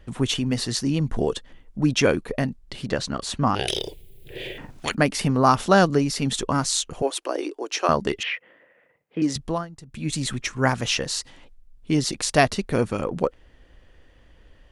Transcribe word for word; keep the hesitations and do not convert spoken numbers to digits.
of which he misses the import. We joke, and he does not smile. What makes him laugh loudly seems to us horseplay or childish. He is blind to beauties which ravish us. He is ecstatic over what